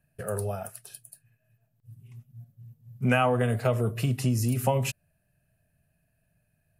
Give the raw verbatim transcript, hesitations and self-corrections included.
or left. Now we're going to cover P T Z function.